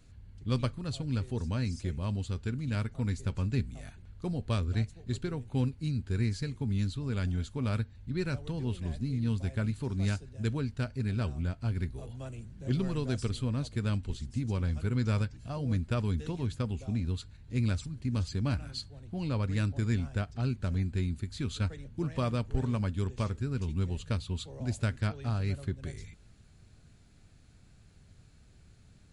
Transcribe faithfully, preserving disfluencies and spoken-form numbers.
Las vacunas son la forma en que vamos a terminar con esta pandemia. Como padre, espero con interés el comienzo del año escolar y ver a todos los niños de California de vuelta en el aula, agregó. El número de personas que dan positivo a la enfermedad ha aumentado en todo Estados Unidos en las últimas semanas, con la variante Delta altamente infecciosa, culpada por la mayor parte de los nuevos casos, destaca A F P.